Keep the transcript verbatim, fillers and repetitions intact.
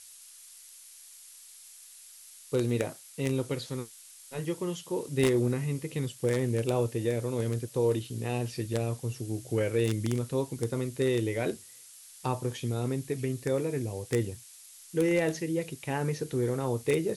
Pues mira, en lo personal yo conozco de una gente que nos puede vender la botella de ron, obviamente todo original, sellado con su Q R de INVIMA, todo completamente legal, a aproximadamente veinte dólares la botella. Lo ideal sería que cada mesa tuviera una botella,